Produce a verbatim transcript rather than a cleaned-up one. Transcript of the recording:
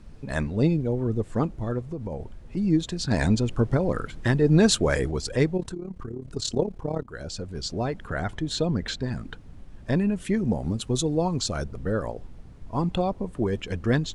and leaning over the front part of the boat, he used his hands as propellers, and in this way was able to improve the slow progress of his light craft to some extent, and in a few moments was alongside the barrel, on top of which a drenched